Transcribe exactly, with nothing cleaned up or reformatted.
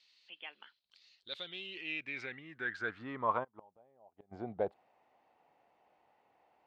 également. La famille et des amis de Xavier Morin-Blondin ont organisé une bataille